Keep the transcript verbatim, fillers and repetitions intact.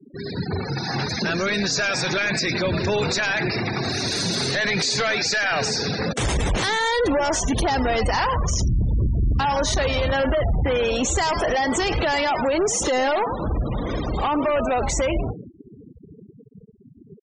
And we're in the South Atlantic on Port Tack, heading straight south. And whilst the camera is out, I'll show you a little bit the South Atlantic going upwind still on board Roxy.